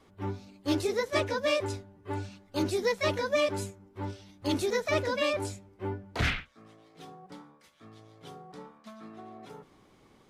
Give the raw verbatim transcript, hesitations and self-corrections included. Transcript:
Into the thick of it, into the thick of it, into the thick of it.